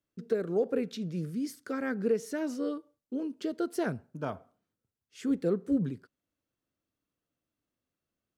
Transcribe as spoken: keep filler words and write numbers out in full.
interlop recidivist care agresează un cetățean. Da. Și uite, îl public.